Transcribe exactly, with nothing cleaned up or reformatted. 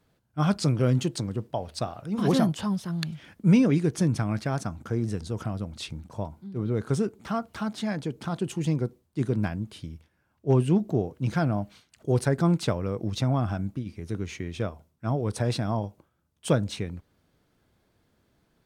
然后他整个人就整个就爆炸了，因为我想很创伤耶，没有一个正常的家长可以忍受看到这种情况，嗯、对不对？可是他他现在就他就出现一个一个难题，我如果你看哦，我才刚缴了五千万韩币给这个学校，然后我才想要赚钱，